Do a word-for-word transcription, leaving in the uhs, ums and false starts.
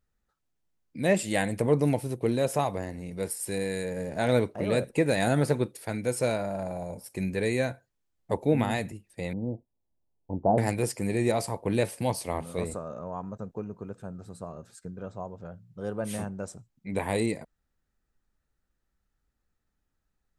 ماشي، يعني انت برضه المفروض الكلية صعبة يعني، بس آه، اغلب الكليات ايوه. كده يعني. انا مثلا كنت في هندسة اسكندرية حكومة امم. عادي، فاهمني؟ وانت عارف هندسة اسكندرية دي اصعب كلية في مصر حرفيا. اصلا او عامه كل كليه في هندسه صعبه في اسكندريه صعبه فعلا، ده غير بقى ان هي هندسه. ده حقيقة.